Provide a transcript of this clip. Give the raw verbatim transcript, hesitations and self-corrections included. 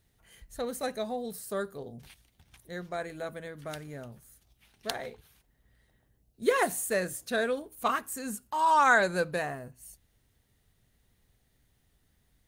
So it's like a whole circle. Everybody loving everybody else. Right. Yes, says Turtle. Foxes are the best.